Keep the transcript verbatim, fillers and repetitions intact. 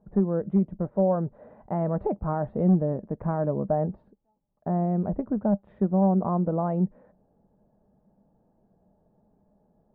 who were due to perform um, or take part in the, the Carlow event. Um, I think we've got Siobhan on the line.